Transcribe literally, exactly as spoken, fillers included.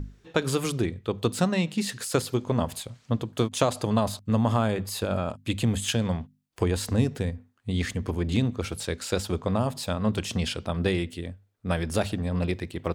Так завжди. Тобто це не якийсь ексцес виконавця. Ну, тобто часто в нас намагаються якимось чином пояснити їхню поведінку, що це ексцес виконавця. Ну, точніше, там деякі навіть західні аналітики про